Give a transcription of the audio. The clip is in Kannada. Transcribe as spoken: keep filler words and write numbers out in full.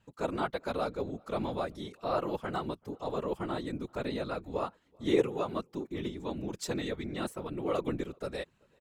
ಕರ್ನಾಟಕ ರಾಗವು ಕ್ರಮವಾಗಿ ಆರೋಹಣ ಮತ್ತು ಅವರೋಹಣ ಎಂದು ಕರೆಯಲಾಗುವ ಏರುವ ಮತ್ತು ಇಳಿಯುವ ಮೂರ್ಛನೆಯ ವಿನ್ಯಾಸವನ್ನು ಒಳಗೊಂಡಿರುತ್ತದೆ.